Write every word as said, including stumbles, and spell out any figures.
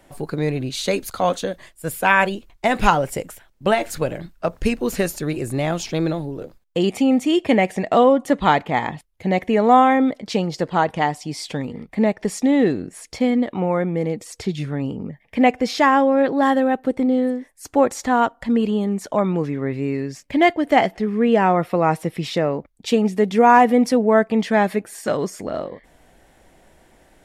Community shapes culture, society, and politics. Black Twitter, A People's History, is now streaming on Hulu. A T and T connects an ode to podcasts. Connect the alarm, change the podcast you stream. Connect the snooze, ten more minutes to dream. Connect the shower, lather up with the news, sports talk, comedians, or movie reviews. Connect with that three-hour philosophy show. Change the drive into work and traffic so slow.